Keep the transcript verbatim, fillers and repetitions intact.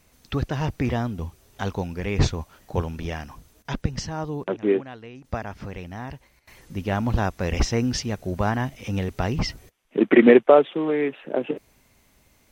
Tú estás aspirando al Congreso colombiano. ¿Has pensado Así en alguna es. ley para frenar, digamos, la presencia cubana en el país? El primer paso es hacer